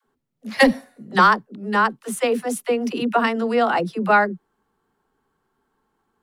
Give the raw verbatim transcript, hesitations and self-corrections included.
not not the safest thing to eat behind the wheel. I Q Bar